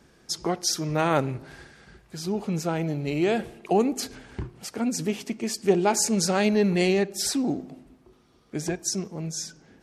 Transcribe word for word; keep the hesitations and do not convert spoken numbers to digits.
uns Gott zu nahen. Wir suchen seine Nähe und, was ganz wichtig ist, wir lassen seine Nähe zu. Wir setzen uns